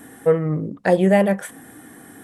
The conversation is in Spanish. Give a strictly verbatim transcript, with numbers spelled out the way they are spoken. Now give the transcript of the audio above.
con ayuda a la